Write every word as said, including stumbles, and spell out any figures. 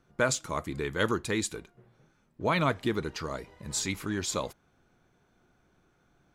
Best coffee they've ever tasted. Why not give it a try and see for yourself?